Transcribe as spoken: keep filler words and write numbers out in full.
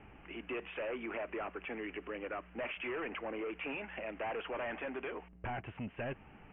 He did say you have the opportunity to bring it up next year in twenty eighteen, and that is what I intend to do. Paterson said